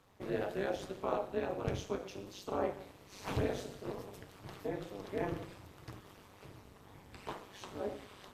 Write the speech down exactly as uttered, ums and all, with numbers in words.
Ja, de eerste part there where I switch and strike. First, next again. Strike.